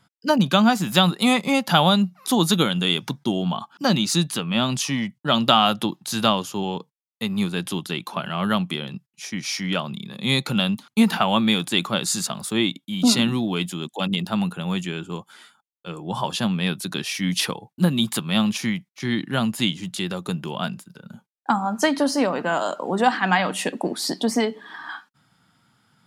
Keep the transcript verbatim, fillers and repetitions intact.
那你刚开始这样子，因为因为台湾做这个人的也不多嘛，那你是怎么样去让大家都知道说，哎，你有在做这一块，然后让别人去需要你呢？因为可能因为台湾没有这一块的市场，所以以先入为主的观念，嗯、他们可能会觉得说，呃，我好像没有这个需求。那你怎么样去去让自己去接到更多案子的呢？啊、呃，这就是有一个我觉得还蛮有趣的故事，就是